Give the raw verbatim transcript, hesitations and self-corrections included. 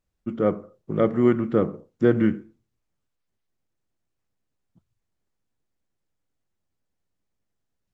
Redoutable. Pour la plus redoutable. Les deux.